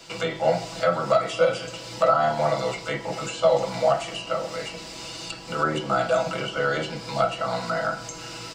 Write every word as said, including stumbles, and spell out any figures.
People, everybody says it, but I am one of those people who seldom watches television. The reason I don't is there isn't much on there.